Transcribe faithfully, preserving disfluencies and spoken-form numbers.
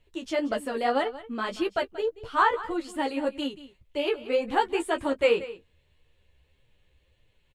Kitchen बसवल्यावर माझी पत्नी फार खुश झाली होती. ते वेधक दिसत होते.